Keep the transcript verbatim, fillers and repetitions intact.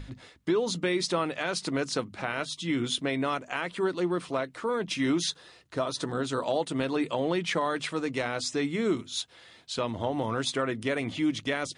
Bills based on estimates of past use may not accurately reflect current use. Customers are ultimately only charged for the gas they use. Some homeowners started getting huge gas